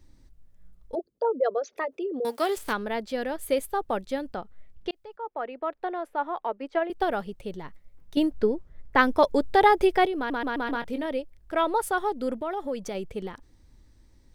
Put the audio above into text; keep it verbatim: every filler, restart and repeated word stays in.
ଉକ୍ତ ବ୍ୟବସ୍ଥାଟି ମୋଗଲ ସାମ୍ରାଜ୍ୟର ଶେଷ ପର୍ଯ୍ୟନ୍ତ କେତେକ ପରିବର୍ତ୍ତନ ସହ ଅବିଚଳିତ ରହିଥିଲା, କିନ୍ତୁ ତାଙ୍କ ଉତ୍ତରାଧିକାରୀମାନଙ୍କ ଅଧୀନରେ କ୍ରମଶଃ ଦୁର୍ବଳ ହୋଇଯାଇଥିଲା ।